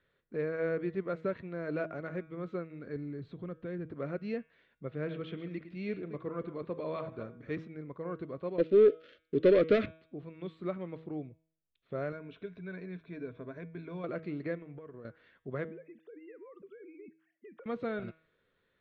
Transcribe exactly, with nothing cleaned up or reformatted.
آه، بتبقى سخنه. لا انا احب مثلا السخونه بتاعتها تبقى هاديه، ما فيهاش بشاميل كتير، المكرونه تبقى طبقه واحده، بحيث ان المكرونه تبقى طبقه فوق وطبقه تحت وفي النص لحمه مفرومه. فانا مشكلتي ان انا انف كده، فبحب اللي هو الاكل اللي جاي من بره، وبحب الاكل السريع برضه، فاهمني؟ مثلا